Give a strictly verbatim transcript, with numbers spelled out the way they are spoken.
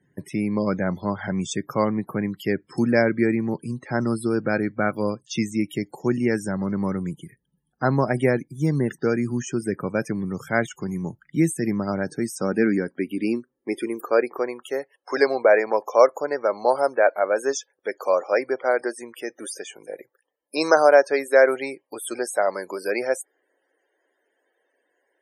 ما آدم ها همیشه کار میکنیم که پول در بیاریم و این تنازع برای بقا چیزیه که کلی از زمان ما رو میگیره. اما اگر یه مقداری هوش و ذکاوتمون رو خرج کنیم و یه سری مهارت‌های ساده رو یاد بگیریم، میتونیم کاری کنیم که پولمون برای ما کار کنه و ما هم در عوضش به کارهایی بپردازیم که دوستشون داریم. این مهارت‌های ضروری اصول سرمایه‌گذاری هست.